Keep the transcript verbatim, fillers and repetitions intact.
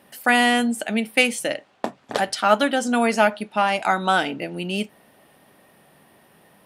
friends. I mean, face it, a toddler doesn't always occupy our mind, and we need